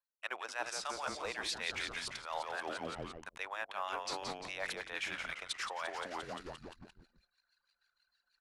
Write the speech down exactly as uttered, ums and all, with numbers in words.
And it was at a somewhat later stage of this development that they went on the expedition against Troy.